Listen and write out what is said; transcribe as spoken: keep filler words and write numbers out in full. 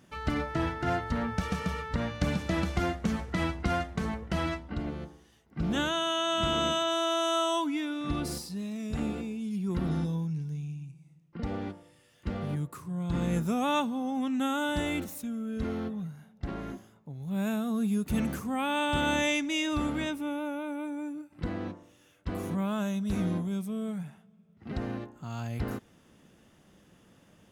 Now you say you're lonely. You cry the whole night through. Well, you can cry me a river. Cry me a river. I